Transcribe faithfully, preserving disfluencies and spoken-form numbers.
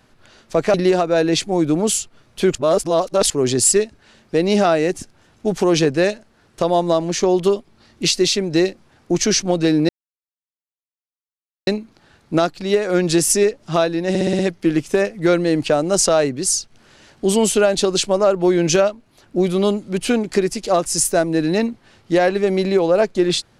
Fakat milli haberleşme uydumuz Türk Bağdaş projesi ve nihayet bu projede tamamlanmış oldu. İşte şimdi uçuş modelinin nakliye öncesi halini hep birlikte görme imkanına sahibiz. Uzun süren çalışmalar boyunca uydunun bütün kritik alt sistemlerinin yerli ve milli olarak geliştirilmesi